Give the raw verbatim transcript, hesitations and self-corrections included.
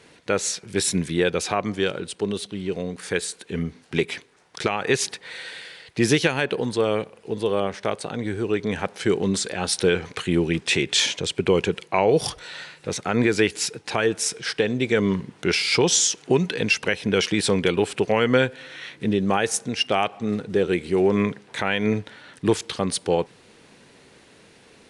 Das wissen wir, das haben wir als Bundesregierung fest im Blick. Klar ist, die Sicherheit unserer, unserer Staatsangehörigen hat für uns erste Priorität. Das bedeutet auch, dass angesichts teils ständigem Beschuss und entsprechender Schließung der Lufträume in den meisten Staaten der Region kein Lufttransport